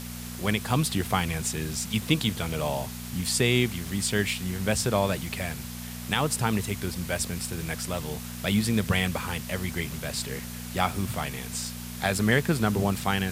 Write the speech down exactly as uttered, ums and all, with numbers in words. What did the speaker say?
when it comes to your finances, you think you've done it all. You've saved, you've researched, and you've invested all that you can. Now it's time to take those investments to the next level by using the brand behind every great investor, Yahoo Finance. As America's number one finance